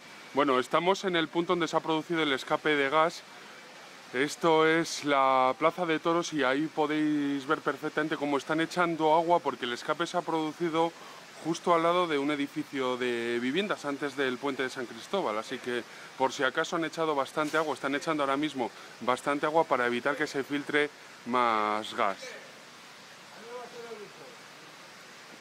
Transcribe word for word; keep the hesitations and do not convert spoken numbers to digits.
Bueno, estamos en el punto donde se ha producido el escape de gas. Esto es la Plaza de Toros y ahí podéis ver perfectamente cómo están echando agua porque el escape se ha producido justo al lado de un edificio de viviendas antes del puente de San Cristóbal, así que por si acaso han echado bastante agua, están echando ahora mismo bastante agua para evitar que se filtre más gas.